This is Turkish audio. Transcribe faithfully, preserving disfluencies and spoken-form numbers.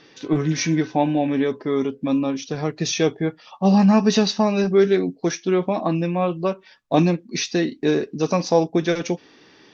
İşte ölüymüşüm gibi falan muamele yapıyor öğretmenler. İşte herkes şey yapıyor. Allah ne yapacağız falan diye böyle koşturuyor falan. Annemi aradılar. Annem işte e, zaten sağlık ocağı çok